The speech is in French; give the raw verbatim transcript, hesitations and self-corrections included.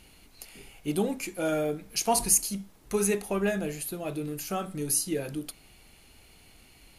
Et donc, euh, je pense que ce qui posait problème justement à Donald Trump, mais aussi à d'autres